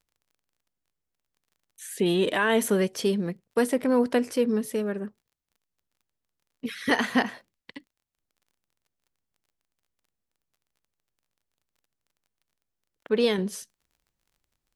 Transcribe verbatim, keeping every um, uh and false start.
Sí, ah, eso de chisme. Puede ser que me gusta el chisme, sí, es verdad. Friends.